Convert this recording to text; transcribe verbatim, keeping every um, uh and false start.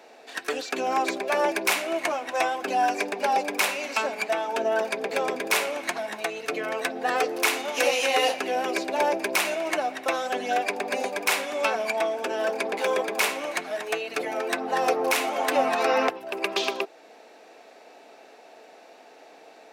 Cause girls like you around guys like me. So now when I come through, I need a girl like you. Yeah, yeah. Girls like you, love fun and yeah, me too. I want when I come through, I need a girl like you. Yeah, yeah.